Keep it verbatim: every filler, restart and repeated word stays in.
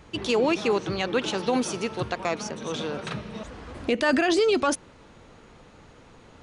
Охи, вот у меня дочь сейчас дома сидит, вот такая вся тоже. Это ограждение поставлено